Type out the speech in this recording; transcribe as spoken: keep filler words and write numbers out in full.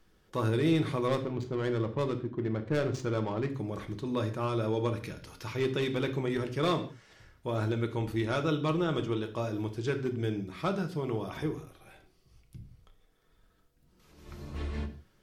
طاهرين حضرات المستمعين الأفاضل في كل مكان، السلام عليكم ورحمة الله تعالى وبركاته. تحية طيبة لكم أيها الكرام، وأهلا بكم في هذا البرنامج واللقاء المتجدد من حدث وحوار.